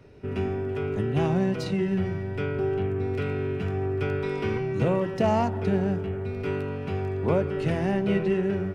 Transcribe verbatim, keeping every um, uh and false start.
and now it's you. Lord Doctor, what can you do?